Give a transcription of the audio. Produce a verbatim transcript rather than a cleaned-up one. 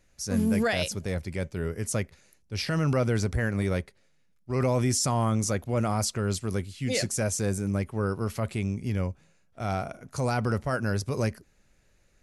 and like, right. that's what they have to get through. It's like the Sherman Brothers apparently like wrote all these songs, like won Oscars, were like huge yeah. successes, and like we're we're fucking, you know, uh, collaborative partners. But like